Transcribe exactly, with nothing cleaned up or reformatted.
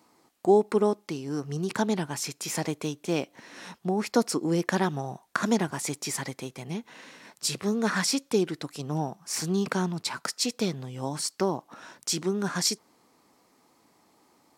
GoPro っていうミニカメラが設置されていて、もう一つ上からもカメラが設置されていてね、自分が走っている時のスニーカーの着地点の様子と自分が走って